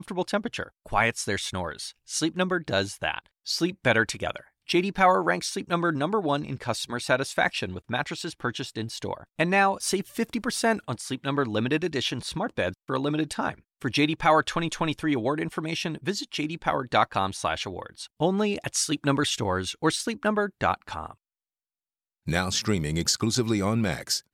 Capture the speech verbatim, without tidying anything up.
comfortable temperature, quiets their snores. Sleep Number does that. Sleep better together. J D Power ranks Sleep Number number one in customer satisfaction with mattresses purchased in-store. And now, save fifty percent on Sleep Number limited edition smart beds for a limited time. For J D Power twenty twenty-three award information, visit j d power dot com slash awards. Only at Sleep Number stores or sleep number dot com. Now streaming exclusively on Max,